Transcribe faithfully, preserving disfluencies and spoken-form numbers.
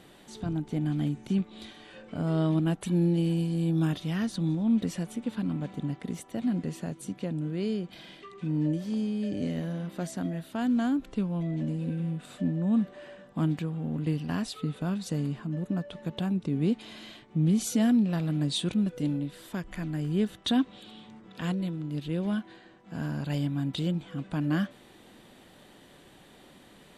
sy fanantenana ity ao anatin'ny mariazy moa ny resantsika fanambadiana kristiana ny resantsika ny hoe ny fahasamihafana teo amin'ny finoana ho an'ireo lehilahy sy vehivavy izay hanorina tokantrano dia hoe misy a ny lalana izorina dia ny fakana hevitra any amin'ireo ray aman-dreny hampanahy